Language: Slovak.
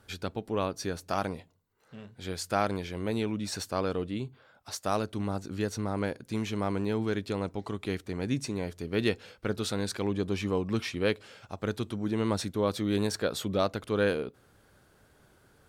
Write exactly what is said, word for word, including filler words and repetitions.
že tá populácia stárne. Hmm. Že stárne, že menej ľudí sa stále rodí a stále tu má, viac máme tým, že máme neuveriteľné pokroky aj v tej medicíne, aj v tej vede. Preto sa dneska ľudia dožívajú dlhší vek a preto tu budeme mať situáciu, je dneska sú dáta, ktoré